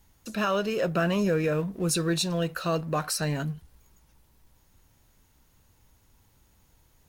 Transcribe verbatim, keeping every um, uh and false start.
The municipality of Banayoyo was originally called Bacsayan.